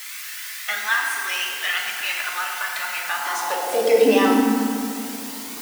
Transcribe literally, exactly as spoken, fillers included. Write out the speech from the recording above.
And lastly, and I think we had a lot of fun talking about this, but figuring out